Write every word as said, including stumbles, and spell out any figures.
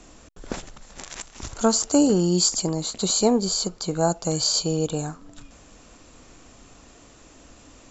простые истины сто семьдесят девятая серия